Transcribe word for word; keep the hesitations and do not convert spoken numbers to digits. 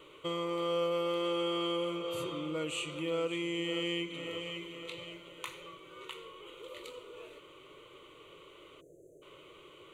لشگری